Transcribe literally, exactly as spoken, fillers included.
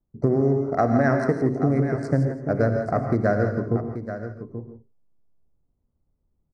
तो अब मैं आपसे पूछूं एक क्वेश्चन, अगर आपकी इजाजत हो तो। आपकी इजाजत हो तो